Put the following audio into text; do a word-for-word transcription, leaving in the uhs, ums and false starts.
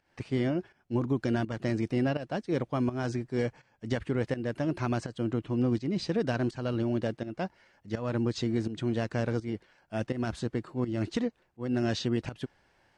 Tking, Murgu Kanamba Tanzi Tinara Touch, Quamazi Japturetan Datang, Tamasa Chonto Tumnogini, Shire, Daram Salayong Datanta, Jawar Muchigism Chunjaka, Temapsipiku, Young Chir, when Shibi Tapsu.